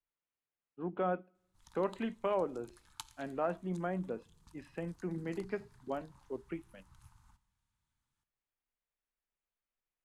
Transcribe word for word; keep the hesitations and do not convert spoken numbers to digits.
Rugarth, totally powerless and largely mindless, is sent to Medicus One for treatment.